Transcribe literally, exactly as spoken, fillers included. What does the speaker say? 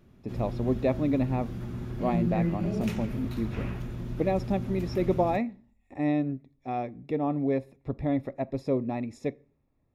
to tell. So we're definitely going to have Ryan back on at some point in the future. But now it's time for me to say goodbye and uh, get on with preparing for episode ninety-six.